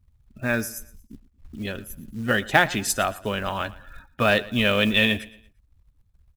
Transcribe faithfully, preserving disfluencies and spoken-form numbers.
has, you know, very catchy stuff going on. But, you know, and, and if